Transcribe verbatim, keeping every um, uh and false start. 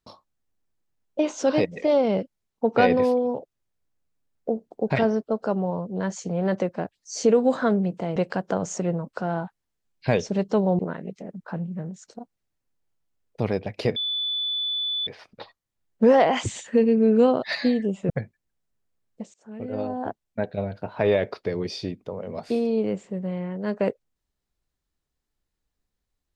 え、それっはい。て、他えーです。のお、おはい。かずとかもなしに、なんていうか、白ご飯みたいな食べ方をするのか、はい。それともないみたいな感じなんですか？それだけですね。うわ、すごい、いいですね。そこれはれは、なかなか早くて美味しいと思います。いいですね。なんか、